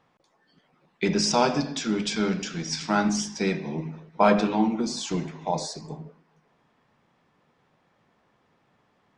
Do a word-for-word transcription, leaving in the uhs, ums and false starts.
He decided to return to his friend's stable by the longest route possible.